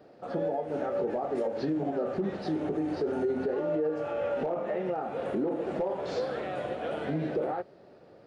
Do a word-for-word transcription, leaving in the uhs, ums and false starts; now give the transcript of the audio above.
Zum ordnen Akrobatik auf siebenhundertfünfzig Kubikzentimeter Indien von England, Luke Fox, die drei.